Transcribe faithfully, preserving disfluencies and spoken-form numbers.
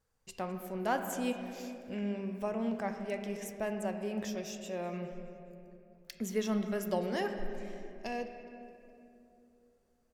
tam fundacji, w warunkach, w jakich spędza większość zwierząt bezdomnych.